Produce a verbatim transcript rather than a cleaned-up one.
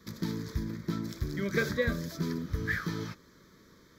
You want to cut it down?